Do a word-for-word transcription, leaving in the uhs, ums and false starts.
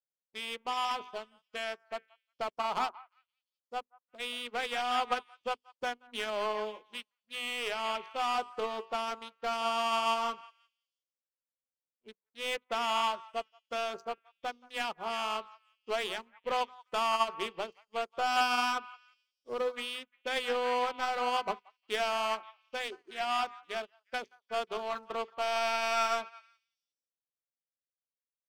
सीमासंच तत्तपः सप्तैव यावत् सप्तम्यो विज्ञेया सातो कामिका इत्येता सप्त सप्तम्यः स्वयं प्रोक्ता विभस्वता उर्वीतयो नरो भक्त्या सह्याद्यर्थस्तदो नृप